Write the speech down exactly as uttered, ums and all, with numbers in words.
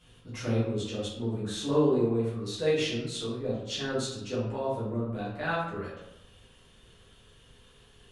The train was just moving slowly away from the station, so he got a chance to jump off and run back after it.